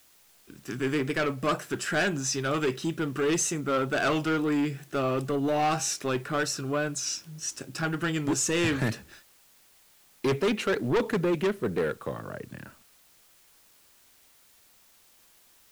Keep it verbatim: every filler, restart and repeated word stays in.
they, they, they gotta buck the trends, you know? They keep embracing the, the elderly, the the lost, like Carson Wentz. It's t- time to bring in the saved. If they trade, what could they get for Derek Carr right now?